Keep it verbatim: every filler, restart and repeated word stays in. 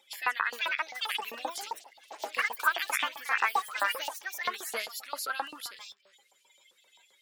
Ich will eine andere Antwort für die Mutigen. Denn du kommst an diese eine Frage. Bin ich selbstlos oder mutig?